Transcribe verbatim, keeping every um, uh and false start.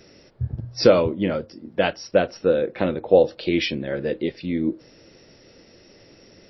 So, you know, that's that's the kind of the qualification there, that if you